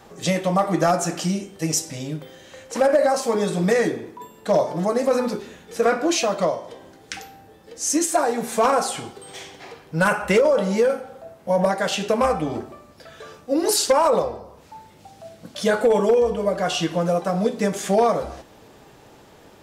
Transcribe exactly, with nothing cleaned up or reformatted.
Gente, tomar cuidado, isso aqui tem espinho. Você vai pegar as folhinhas do meio, que, ó, não vou nem fazer muito... Você vai puxar aqui, ó. Se saiu fácil, na teoria, o abacaxi tá maduro. Uns falam que a coroa do abacaxi, quando ela tá muito tempo fora,